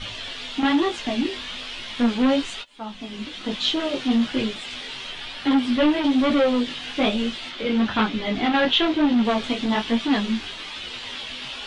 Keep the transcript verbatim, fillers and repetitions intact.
My husband," her voice softened, the chill increased, "has very little faith in the continent, and our children are well taken after him.